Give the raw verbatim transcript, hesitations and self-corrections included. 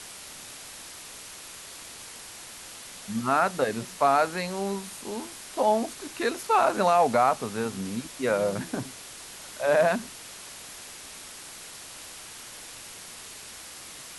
Nada, eles fazem os, os sons que, que eles fazem lá, o gato às vezes mia. É,